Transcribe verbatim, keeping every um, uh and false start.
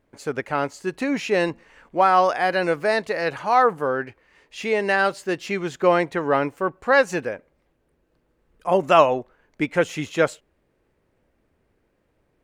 of the Constitution, while at an event at Harvard, she announced that she was going to run for president. Although, because she's just